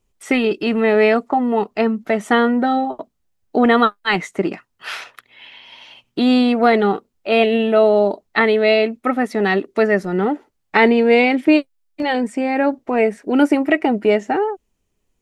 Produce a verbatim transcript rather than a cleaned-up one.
Sí, y me veo como empezando una ma- maestría. Y bueno, en lo, a nivel profesional, pues eso, ¿no? A nivel fi- financiero, pues uno siempre que empieza